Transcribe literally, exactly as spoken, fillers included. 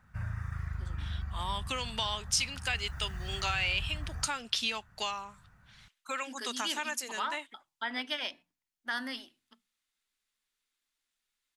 아, 그럼 막 지금까지 있던 뭔가의 행복한 기억과 그런 그러니까 것도 다 이게 봐봐. 사라지는데? 만약에 나는 이-